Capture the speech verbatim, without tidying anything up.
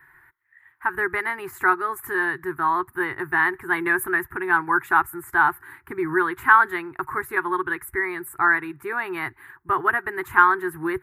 Have there been any struggles to develop the event? Because I know sometimes putting on workshops and stuff can be really challenging. Of course, you have a little bit of experience already doing it, but what have been the challenges with